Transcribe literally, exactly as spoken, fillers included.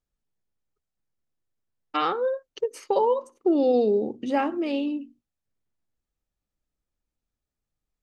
Ah, que fofo! Já amei.